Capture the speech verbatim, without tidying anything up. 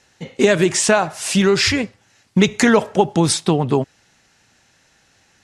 Et avec ça, filocher. Mais que leur propose-t-on donc ?